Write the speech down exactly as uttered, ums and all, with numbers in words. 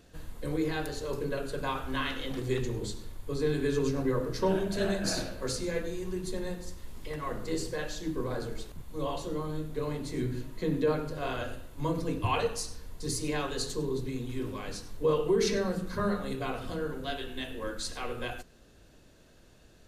and we have this opened up to about nine individuals. Those individuals are going to be our patrol lieutenants, our C I D lieutenants, and our dispatch supervisors. We're also going, going to conduct uh, monthly audits to see how this tool is being utilized. Well, we're sharing with currently about one hundred eleven networks out of that